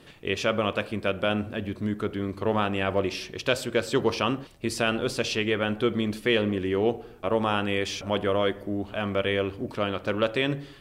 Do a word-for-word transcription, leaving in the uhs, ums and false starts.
és ebben a tekintetben együttműködünk Romániával is. És tesszük ezt jogosan, hiszen összességében több mint fél millió román és magyar ajkú ember él Ukrajna területén,